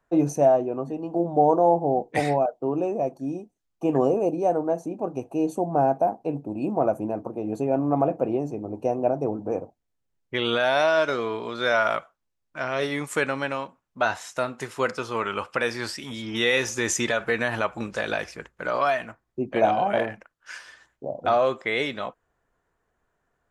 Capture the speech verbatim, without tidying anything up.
Y, o sea, yo no soy ningún mono o, o atules aquí que no deberían aún así, porque es que eso mata el turismo a la final, porque ellos se llevan una mala experiencia y no le quedan ganas de volver. Claro, o sea, hay un fenómeno bastante fuerte sobre los precios y es decir, apenas la punta del iceberg. Pero bueno, Y pero bueno. claro, claro. Ah, ok, no.